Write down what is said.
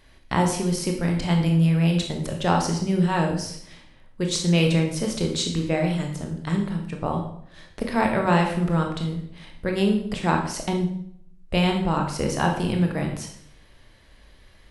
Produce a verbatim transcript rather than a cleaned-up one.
as he was superintending the arrangements of Joss's new house, which the Major insisted should be very handsome and comfortable, the cart arrived from Brompton, bringing the trucks and bandboxes of the immigrants.